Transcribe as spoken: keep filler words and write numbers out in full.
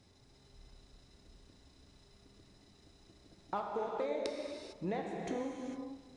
À côté, next to